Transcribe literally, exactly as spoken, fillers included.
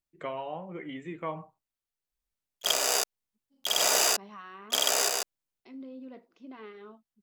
Có gợi ý gì không? Vậy hả? Em đi du lịch khi nào?